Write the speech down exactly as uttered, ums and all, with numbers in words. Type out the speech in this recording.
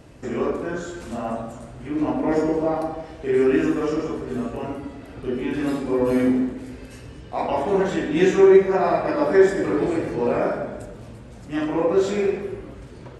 Να γίνουν απρόσκοπτα, περιορίζοντας όσο το δυνατόν το κίνδυνο του κορονοϊού. Από αυτό να ξεκινήσω, είχα καταθέσει την προηγούμενη φορά μια πρόταση